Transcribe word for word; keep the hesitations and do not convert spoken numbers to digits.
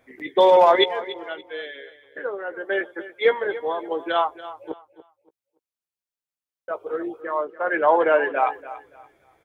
y todo va bien, durante, durante el mes de septiembre podamos ya la provincia avanzar en la obra de la